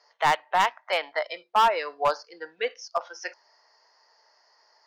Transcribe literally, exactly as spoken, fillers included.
that back then the empire was in the midst of a succession